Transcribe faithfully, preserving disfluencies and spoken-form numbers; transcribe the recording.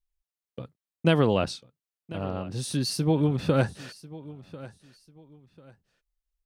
but nevertheless, um, this is